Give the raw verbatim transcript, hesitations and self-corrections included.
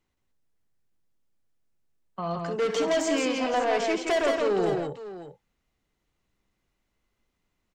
아, 아, 근데 티모시 샬라메가 실제로도